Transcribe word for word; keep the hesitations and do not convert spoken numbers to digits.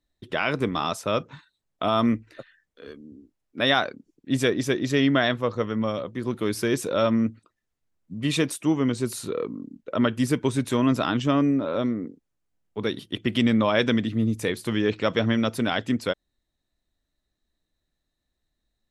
Gardemaß hat. Ähm, äh, naja, ist ja, ist, ja, ist ja immer einfacher, wenn man ein bisschen größer ist. Ähm, wie schätzt du, wenn wir uns jetzt ähm, einmal diese Position uns anschauen, ähm, oder ich, ich beginne neu, damit ich mich nicht selbst verwirre. Ich glaube, wir haben im Nationalteam zwei